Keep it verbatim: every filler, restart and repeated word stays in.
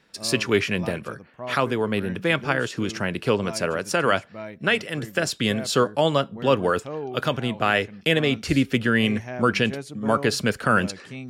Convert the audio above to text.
situation in Denver, how they were made into vampires, who was trying to kill them, et cetera, et cetera. Knight and thespian Sir Allnut Bloodworth, accompanied by anime titty figurine merchant Marcus Smith Kearns,